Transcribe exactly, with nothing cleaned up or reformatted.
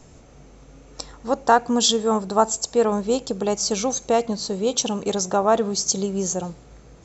вот так мы живем в двадцать первом веке блядь сижу в пятницу вечером и разговариваю с телевизором